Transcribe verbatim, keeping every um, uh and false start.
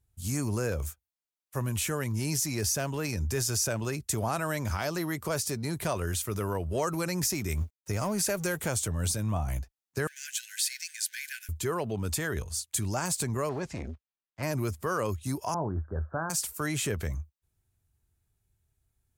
you live. From ensuring easy assembly and disassembly to honoring highly requested new colors for their award-winning seating, they always have their customers in mind. Their modular seating is made out of durable materials to last and grow with you. And with Burrow, you always get fast, free shipping.